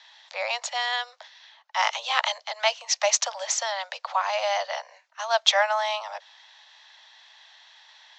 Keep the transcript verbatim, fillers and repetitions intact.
experience him. Uh, yeah, and, and making space to listen and be quiet. And I love journaling. I'm a